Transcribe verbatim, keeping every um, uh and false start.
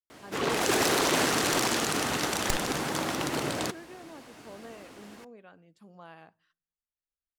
훈련하기 전에 운동이라니 정말